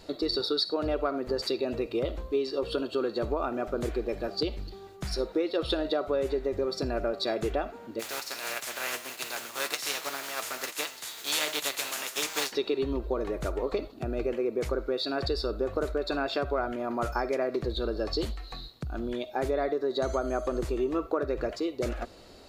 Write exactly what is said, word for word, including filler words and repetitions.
তো সুইচ করে নেওয়ার পর আমি জাস্ট এখান থেকে পেজ অপশনে চলে যাব, আমি আপনাদেরকে দেখাচ্ছি। সো পেজ অপশনে যাবো, এই যে দেখতে পাচ্ছেন এটা হচ্ছে আইডিটা, দেখতে পাচ্ছেন এটা একদিন কিন্তু আমি হয়ে গেছি। এখন আমি আপনাদেরকে এই আইডিটাকে মানে এই পেজ থেকে রিমুভ করে দেখাবো। ওকে, আমি এখান থেকে ব্যাক করে পেছনে আসছি। সো ব্যাক করে পেছনে আসার পর আমি আমার আগের আইডিতে চলে যাচ্ছি। আমি আগের আইডিতে যাবো, আমি আপনাদেরকে রিমুভ করে দেখাচ্ছি। দেন